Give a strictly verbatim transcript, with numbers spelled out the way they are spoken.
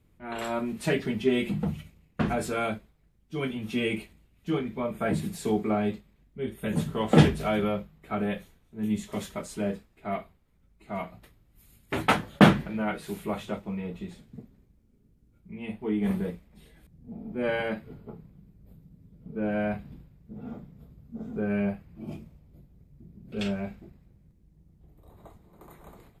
um, tapering jig as a jointing jig, jointed one face with the saw blade, move the fence across, flip it over, cut it, and then use the cross cut sled, cut, cut, and now it's all flushed up on the edges. Yeah, what are you going to do? There, there, there, there.